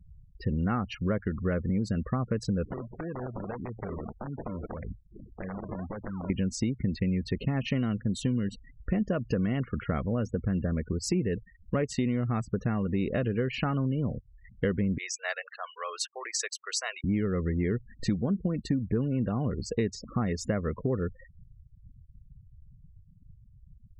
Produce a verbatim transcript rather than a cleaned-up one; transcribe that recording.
to notch record revenues and profits in the third quarter of the regulatory tightening play. Travel and booking agency continued to cash in on consumers' pent-up demand for travel as the pandemic receded, writes senior hospitality editor Sean O'Neill. Airbnb's net income rose forty-six percent year over year to one point two billion dollars, its highest ever quarter,